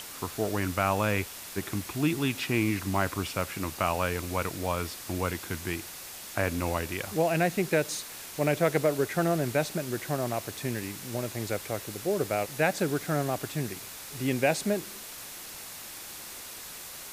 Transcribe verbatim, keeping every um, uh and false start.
for Fort Wayne Ballet that completely changed my perception of ballet and what it was and what it could be. I had no idea. Well, and I think that's, when I talk about return on investment and return on opportunity, one of the things I've talked to the board about, that's a return on opportunity. The investment